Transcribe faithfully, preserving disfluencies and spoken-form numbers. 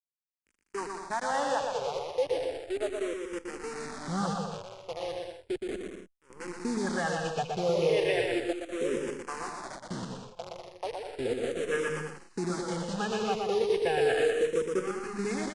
Pero el tema de la política,